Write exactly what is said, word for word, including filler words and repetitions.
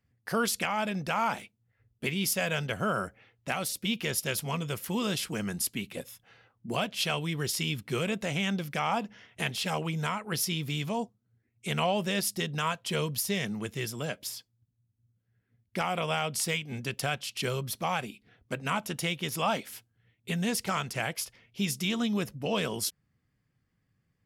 Curse God and die. But he said unto her, Thou speakest as one of the foolish women speaketh. What, shall we receive good at the hand of God, and shall we not receive evil? In all this did not Job sin with his lips. God allowed Satan to touch Job's body, but not to take his life. In this context, he's dealing with boils